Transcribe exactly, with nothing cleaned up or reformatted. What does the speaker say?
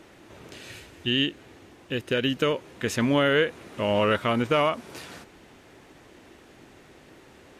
Y este arito que se mueve, lo vamos a dejar donde estaba.